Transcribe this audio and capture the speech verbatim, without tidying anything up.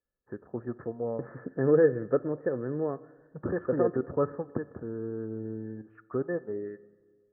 C'est trop vieux pour moi. Ouais, je vais pas te mentir, même moi. Après, je crois qu'il y a deux trois sons peut-être, euh, je connais, mais